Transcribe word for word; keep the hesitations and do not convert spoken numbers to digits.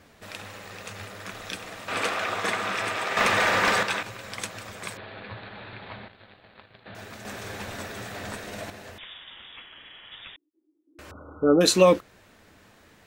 Now this log